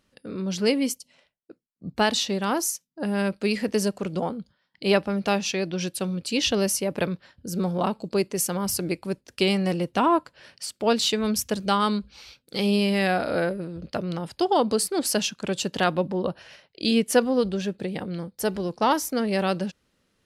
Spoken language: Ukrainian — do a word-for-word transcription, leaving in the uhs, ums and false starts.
можливість перший раз е, поїхати за кордон. І я пам'ятаю, що я дуже цьому тішилась, я прям змогла купити сама собі квитки на літак з Польщі в Амстердам, і е, там на автобус, ну все, що, коротше, треба було. І це було дуже приємно, це було класно, я рада,